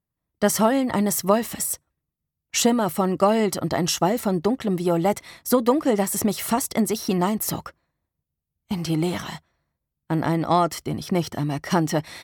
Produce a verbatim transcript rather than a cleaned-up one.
Das Heulen eines Wolfes. Schimmer von Gold und ein Schwall von dunklem Violett, so dunkel, dass es mich fast in sich hineinzog. In die Leere. An einen Ort, den ich nicht einmal kannte,